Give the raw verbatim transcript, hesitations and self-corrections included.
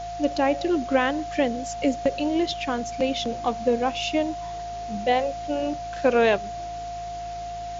The title "Grand Prince" is the English translation of the Russian "Benken Khereb".